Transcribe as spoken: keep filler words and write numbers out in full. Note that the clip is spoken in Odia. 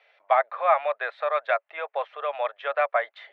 ବାଘ ଆମ ଦେଶର ଜାତୀୟ ପଶୁର ମର୍ଯ୍ୟାଦା ପାଇଛି।